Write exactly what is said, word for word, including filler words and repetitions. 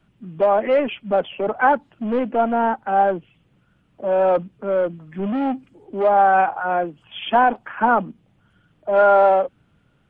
داعش به سرعت میدانه از جنوب و از شرق هم